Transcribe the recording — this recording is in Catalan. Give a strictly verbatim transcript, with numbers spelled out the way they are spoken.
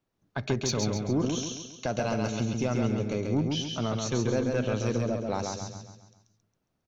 Aquest segon curs quedaran definitivament decaiguts en el seu dret de reserva de plaça.